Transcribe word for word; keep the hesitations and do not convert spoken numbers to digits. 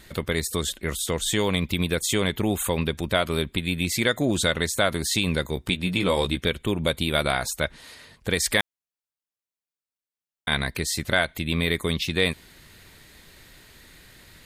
Per estorsione, intimidazione, truffa un deputato del P D di Siracusa, arrestato il sindaco P D di Lodi per turbativa d'asta. Tre scandali, che si tratti di mere coincidenze